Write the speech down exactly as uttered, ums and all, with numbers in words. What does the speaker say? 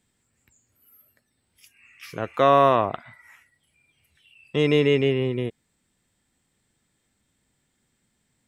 แล้วก็นี่นี่นี่นี่นี่